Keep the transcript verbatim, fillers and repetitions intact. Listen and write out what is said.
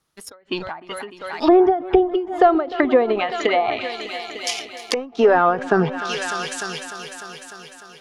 Linda, thank you so much for joining us today. Thank you, Alex. I'm